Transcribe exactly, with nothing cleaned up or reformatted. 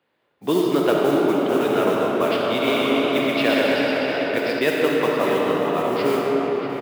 Был знатоком культуры народов Башкирии и, в частности, экспертом по холодному оружию